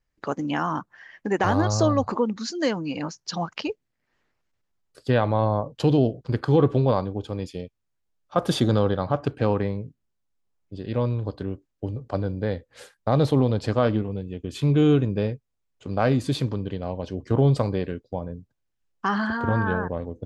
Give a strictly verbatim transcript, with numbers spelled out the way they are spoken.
있거든요. 근데 나는 솔로 아, 그건 무슨 내용이에요, 정확히? 그게 아마, 저도 근데 그거를 본 건 아니고, 저는 이제 하트 시그널이랑 하트 페어링, 이제 이런 것들을 본- 봤는데, 나는 솔로는 제가 알기로는 이제 그 싱글인데, 좀 나이 있으신 분들이 나와가지고 결혼 상대를 구하는 그런 아, 내용으로 알고 있거든요.